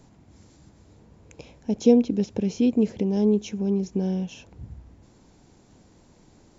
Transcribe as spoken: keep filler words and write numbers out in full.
а чем тебя спросить нихрена ничего не знаешь